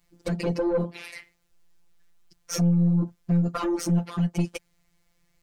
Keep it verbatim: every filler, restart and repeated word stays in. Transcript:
だけど、その、なんかカオスなパーティー